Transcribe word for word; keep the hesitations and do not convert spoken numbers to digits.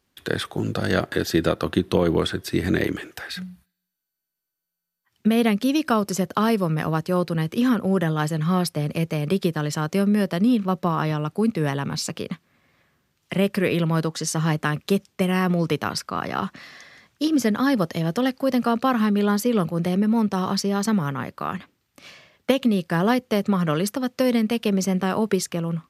yhteiskuntaa ja, ja sitä toki toivoisi, että siihen ei mentäisi. Meidän kivikautiset aivomme ovat joutuneet ihan uudenlaisen haasteen eteen digitalisaation myötä niin vapaa-ajalla kuin työelämässäkin. Rekryilmoituksissa haetaan ketterää multitaskaajaa. Ihmisen aivot eivät ole kuitenkaan parhaimmillaan silloin, kun teemme montaa asiaa samaan aikaan. Tekniikka ja laitteet mahdollistavat töiden tekemisen tai opiskelun